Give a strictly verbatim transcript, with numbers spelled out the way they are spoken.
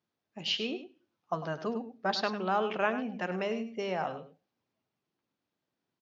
Així, el de duc va semblar el rang intermedi ideal.